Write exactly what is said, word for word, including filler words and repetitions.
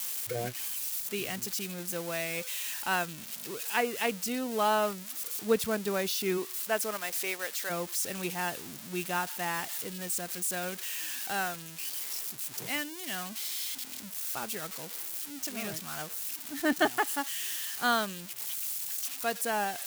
back. The entity moves away. Um, I I do love which one do I shoot. That's one of my favorite tropes, and we had we got that in this episode. Um, and you know, Bob's your uncle. Tomato, right. Tomato. um, but uh,